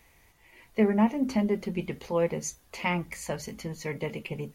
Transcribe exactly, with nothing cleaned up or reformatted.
They were not intended to be deployed as tank substitutes or dedicated